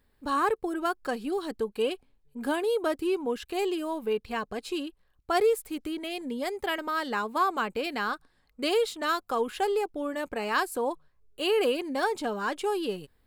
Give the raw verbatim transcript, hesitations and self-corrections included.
ભારપૂર્વક કહ્યું હતું કે, ઘણી બધી મુશ્કેલીઓ વેઠ્યા પછી પરિસ્થિતિને નિયંત્રણમાં લાવવા માટેના દેશના કૌશલ્યપૂર્ણ પ્રયાસો એળે ન જવા જોઈએ.